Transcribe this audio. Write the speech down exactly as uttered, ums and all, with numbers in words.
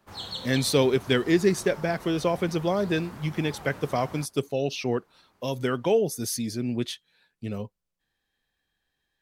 And so if there is a step back for this offensive line, then you can expect the Falcons to fall short of their goals this season, which, you know,